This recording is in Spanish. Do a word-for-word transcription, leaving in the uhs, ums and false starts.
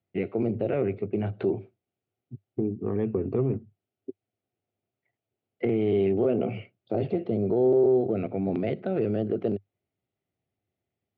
Quería comentar a ver qué opinas tú. Sí, vale, cuéntame. Eh, bueno, sabes que tengo, bueno, como meta, obviamente, tener